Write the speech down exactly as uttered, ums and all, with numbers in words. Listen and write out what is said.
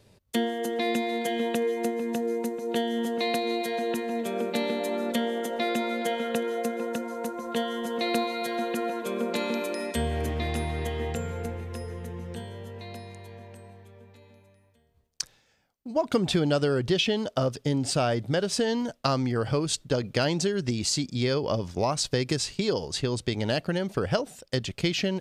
Welcome to another edition of Inside Medicine. I'm your host, Doug Geinzer, the C E O of Las Vegas HEALS. HEALS being an acronym for Health, Education,